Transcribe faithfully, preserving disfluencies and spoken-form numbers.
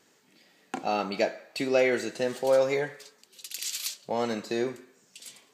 Um, you got two layers of tin foil here, one and two.